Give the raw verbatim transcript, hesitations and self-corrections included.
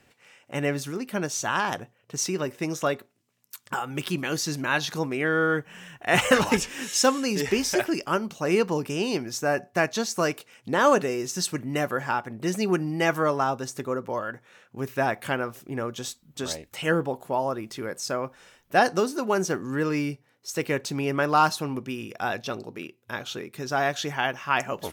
And it was really kind of sad to see like things like uh, Mickey Mouse's Magical Mirror and like some of these yeah. basically unplayable games that, that just like nowadays, this would never happen. Disney would never allow this to go to board with that kind of, you know, just, just right. terrible quality to it. So that those are the ones that really stick out to me. And my last one would be uh, Jungle Beat, actually, because I actually had high hopes oh,